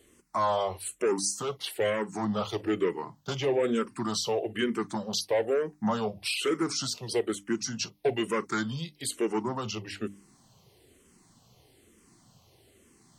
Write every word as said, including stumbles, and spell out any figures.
a w Polsce trwa wojna hybrydowa. Te działania, które są objęte tą ustawą, mają przede wszystkim zabezpieczyć obywateli i spowodować, żebyśmy